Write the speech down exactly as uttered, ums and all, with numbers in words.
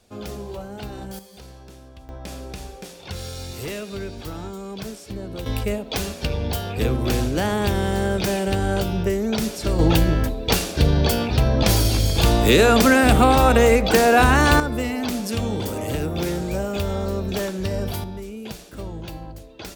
Every promise never kept, every lie that I've been told, every heartache that I've endured, every love that left me cold.